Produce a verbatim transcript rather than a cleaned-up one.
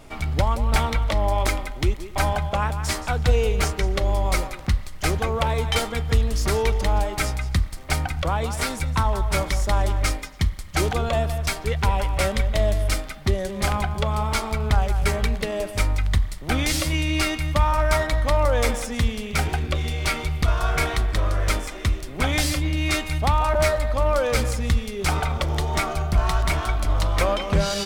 One and all, with our backs against the wall. To the right, everything so tight. Prices out of sight. To the left, the I M F. Them are one like them deaf. We need foreign currency. We need foreign currency. We need foreign currency. But can